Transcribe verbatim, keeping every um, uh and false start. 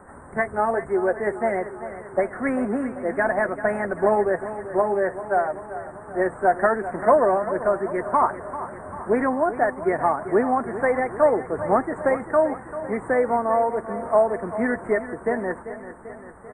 technology with this in it. They create heat. They've got to have a fan to blow this blow this uh, this uh, Curtis controller on because it gets hot. We don't want that to get hot. We want to stay that cold, because once it stays cold, you save on all the all the computer chips that's in this.